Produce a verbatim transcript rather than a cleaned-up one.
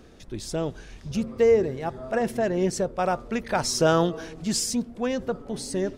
instituição de terem a preferência para a aplicação de cinquenta por cento